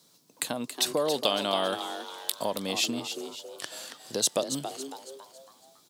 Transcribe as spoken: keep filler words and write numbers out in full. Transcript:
can twirl down our automation with this button.